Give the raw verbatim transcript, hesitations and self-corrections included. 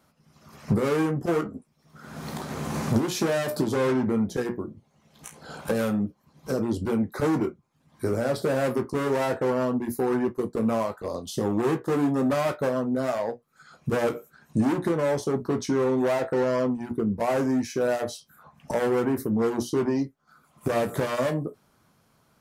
Very important. This shaft has already been tapered and it has been coated. It has to have the clear lacquer on before you put the knock on. So we're putting the knock on now, but you can also put your own lacquer on. You can buy these shafts already from rose city dot com.